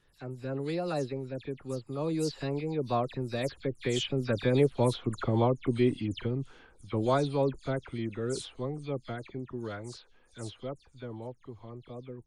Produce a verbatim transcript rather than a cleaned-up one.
and then realizing that it was no use hanging about in the expectation that any fox would come out to be eaten, the wise old pack leader swung the pack into ranks and swept them off to hunt other